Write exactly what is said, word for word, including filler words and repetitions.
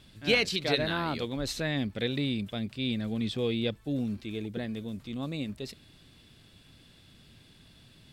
dieci eh, gennaio. Come sempre, lì in panchina con i suoi appunti che li prende continuamente.